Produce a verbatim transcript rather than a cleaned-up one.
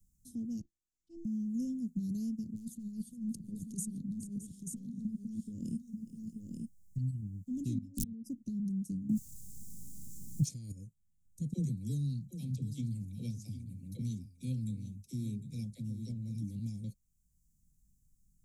เขาแบบเรื่องออกมาได้แบบว่าคล้ายคลึงกับประวัติศาสตร์ประวัติศาสตร์มากเลยเลยมันทำให้เรารู้สึกตามจริงๆใช่ถ้าพูดถึงเรื่องความสมจริงของประวัติศาสตร์มันก็มีเรื่องหนึ่งที่ได้รับการยกย่องว่าดีมากๆ